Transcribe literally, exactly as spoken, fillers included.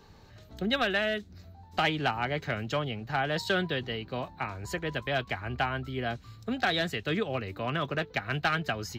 咁因為咧帝拿嘅強壯形態咧，相對地個顏色咧就比較簡單啲啦。咁但係有陣時對於我嚟講咧，我覺得簡單就是